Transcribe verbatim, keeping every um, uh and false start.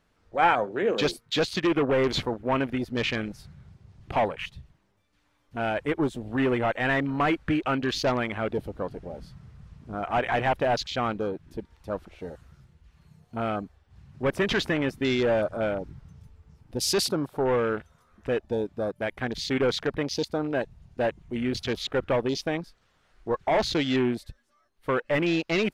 Wow, really? Just just to do the waves for one of these missions, polished. Uh, it was really hard, and I might be underselling how difficult it was. Uh, I'd, I'd have to ask Sean to, to tell for sure. Um, what's interesting is the uh, uh, the system for the, the, the, that kind of pseudo scripting system that, that we use to script all these things were also used for any any